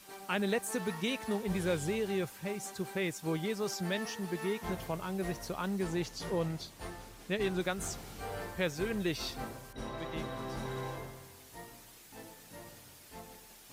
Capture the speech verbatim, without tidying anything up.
Eine letzte Begegnung in dieser Serie Face to Face, wo Jesus Menschen begegnet von Angesicht zu Angesicht und ja, ihnen so ganz persönlich begegnet.